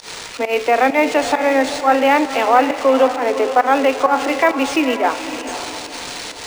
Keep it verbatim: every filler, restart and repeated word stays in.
Mediterraneo itsasoaren eskualdean, hegoaldeko Europan eta iparraldeko Afrikan bizi dira.